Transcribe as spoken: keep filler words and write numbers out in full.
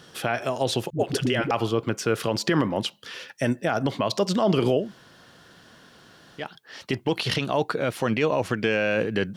alsof hij aan tafel zat met uh, Frans Timmermans. En ja, nogmaals, dat is een andere rol. Ja, dit blokje ging ook uh, voor een deel over de, de